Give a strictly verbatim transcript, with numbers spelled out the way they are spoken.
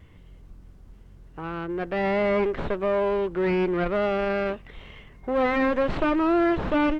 On the banks of old Green River, where the summer sun